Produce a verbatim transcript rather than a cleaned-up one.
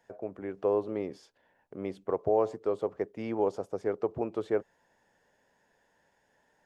cumplir todos mis, mis propósitos, objetivos, hasta cierto punto, cierto